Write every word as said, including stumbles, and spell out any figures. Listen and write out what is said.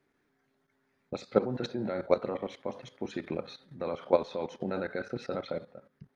Les preguntes tindran quatre respostes possibles, de les quals sols una d'aquestes serà certa.